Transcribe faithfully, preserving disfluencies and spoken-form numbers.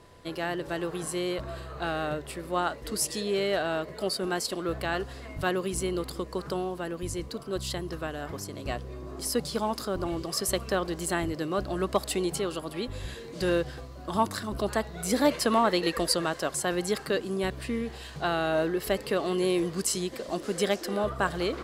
Valoriser, euh, tu vois, tout ce qui est euh, consommation locale, valoriser notre coton, valoriser toute notre chaîne de valeur au Sénégal. Ceux qui rentrent dans, dans ce secteur de design et de mode ont l'opportunité aujourd'hui de rentrer en contact directement avec les consommateurs. Ça veut dire qu'il n'y a plus euh, le fait qu'on ait une boutique, on peut directement parler